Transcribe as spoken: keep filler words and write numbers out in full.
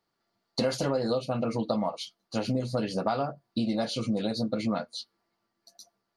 Tres treballadors van resultar morts, tres mil ferits de bala i diversos milers empresonats.